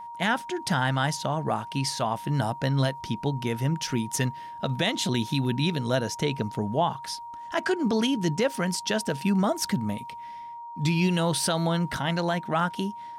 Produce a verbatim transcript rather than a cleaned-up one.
After time, I saw Rocky soften up and let people give him treats, and eventually he would even let us take him for walks. I couldn't believe the difference just a few months could make. Do you know someone kind of like Rocky?